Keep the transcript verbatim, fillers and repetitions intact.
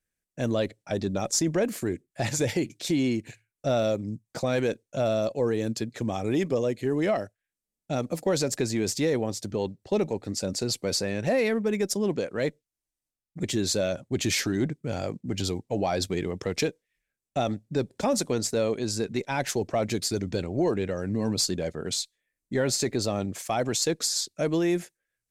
And like, I did not see breadfruit as a key um, climate uh, oriented commodity, but like, here we are. Um, of course, that's because U S D A wants to build political consensus by saying, hey, everybody gets a little bit, right? Which is uh, which is shrewd, uh, which is a, a wise way to approach it. Um, the consequence, though, is that the actual projects that have been awarded are enormously diverse. Yardstick is on five or six, I believe.